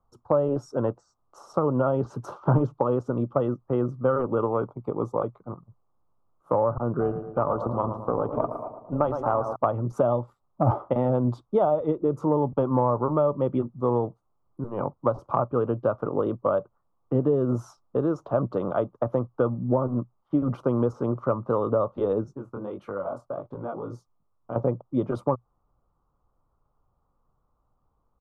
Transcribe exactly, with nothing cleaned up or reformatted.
place, and it's so nice. It's a nice place, and he pays pays very little. I think it was like I don't know, four hundred dollars a month for like a nice house by himself. Oh. And yeah, it, it's a little bit more remote, maybe a little, you know, less populated, definitely, but it is it is tempting. I, I think the one huge thing missing from Philadelphia is, is the nature aspect, and that was, I think, you just want